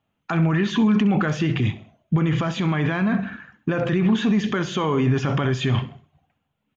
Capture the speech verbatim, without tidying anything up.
Al morir su último cacique, Bonifacio Maidana, la tribu se dispersó y desapareció.